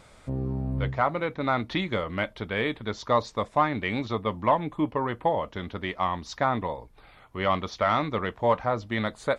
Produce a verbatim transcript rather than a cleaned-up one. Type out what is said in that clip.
The Cabinet in Antigua met today to discuss the findings of the Blom-Cooper report into the arms scandal. We understand the report has been accepted